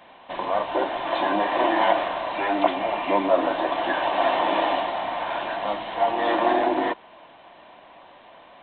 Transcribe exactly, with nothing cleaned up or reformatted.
Artık cennetin zengin yollanacak.